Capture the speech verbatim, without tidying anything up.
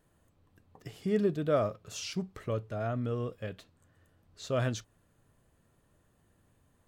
hele det der subplot, der er med, at så er hans